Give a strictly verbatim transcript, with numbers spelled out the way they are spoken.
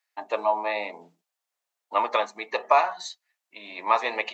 no me, no me transmite paz y más bien me